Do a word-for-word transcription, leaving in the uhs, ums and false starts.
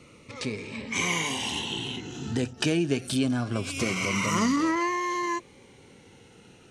¿Qué? ¿De qué y de quién habla usted, don Domingo?